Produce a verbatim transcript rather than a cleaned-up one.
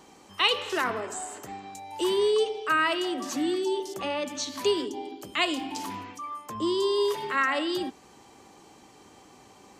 Eight flowers. E I G H T. Eight. E I